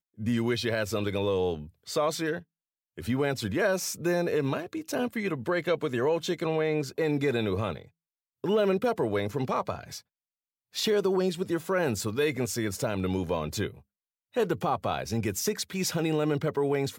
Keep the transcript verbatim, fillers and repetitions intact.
Do you wish you had something a little saucier? If you answered yes, then it might be time for you to break up with your old chicken wings and get a new honey. Lemon pepper wing from Popeyes. Share the wings with your friends so they can see it's time to move on too. Head to Popeyes and get six-piece honey lemon pepper wings for